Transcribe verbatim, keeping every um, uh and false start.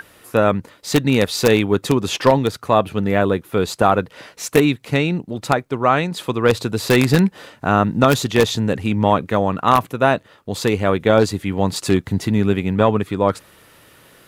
Um, Sydney F C were two of the strongest clubs when the A-League first started. Steve Keane will take the reins for the rest of the season. Um, no suggestion that he might go on after that. We'll see how he goes if he wants to continue living in Melbourne, if he likes